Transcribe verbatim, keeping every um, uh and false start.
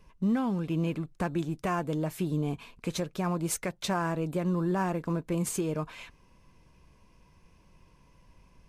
non l'ineluttabilità della fine che cerchiamo di scacciare, di annullare come pensiero,